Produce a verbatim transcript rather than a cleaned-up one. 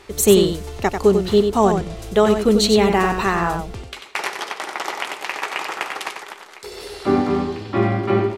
สิบสี่กับคุณพีทพลโดยคุณชยาดาพาว